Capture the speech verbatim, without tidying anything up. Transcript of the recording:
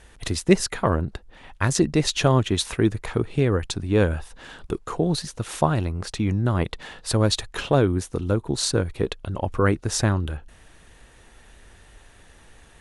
It is this current, as it discharges through the coherer to the earth, that causes the filings to unite so as to close the local circuit and operate the sounder.